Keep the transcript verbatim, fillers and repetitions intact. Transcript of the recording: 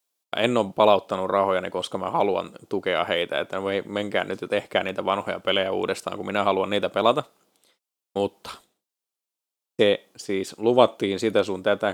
En ole palauttanut rahojani, koska mä haluan tukea heitä, että menkää nyt ja tehkää niitä vanhoja pelejä uudestaan, kun minä haluan niitä pelata. Mutta se siis luvattiin sitä sun tätä,